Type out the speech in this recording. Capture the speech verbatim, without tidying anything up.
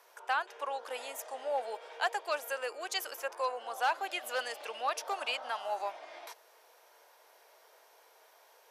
диктант про українську мову, а також взяли участь у святковому заході «Дзвени струмочком. Рідна мова».